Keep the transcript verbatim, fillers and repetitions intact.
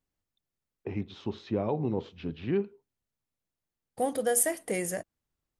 rede social no nosso dia a dia? Com toda certeza.